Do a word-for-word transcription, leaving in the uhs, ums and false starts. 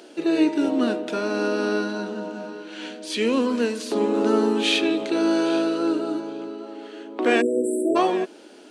Rei de matar, se o lenço não chegar,